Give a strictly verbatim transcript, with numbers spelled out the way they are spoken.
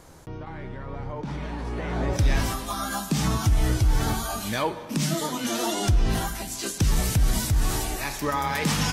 Sorry, girl, I hope you understand this, yeah. Nope. That's right.